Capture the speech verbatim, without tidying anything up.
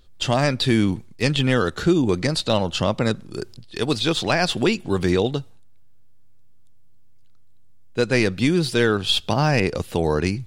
trying to engineer a coup against Donald Trump, and it, it was just last week revealed that they abused their spy authority